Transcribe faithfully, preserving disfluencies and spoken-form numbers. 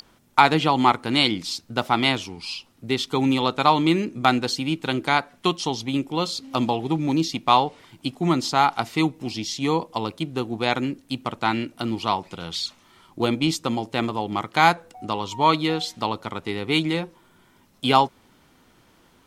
Ara ja el marquen ells, de fa mesos, des que unilateralment van decidir trencar tots els vincles amb el grup municipal i començar a fer oposició a l'equip de govern i, per tant, a nosaltres. Ho hem vist amb el tema del mercat, de les boies, de la carretera vella i altres.